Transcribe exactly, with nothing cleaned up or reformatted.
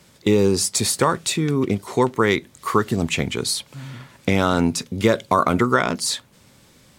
is to start to incorporate curriculum changes mm-hmm. and get our undergrads